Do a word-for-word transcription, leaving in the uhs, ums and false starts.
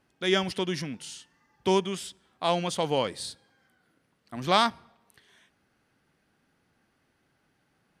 Leiamos todos juntos. Todos a uma só voz. Vamos lá?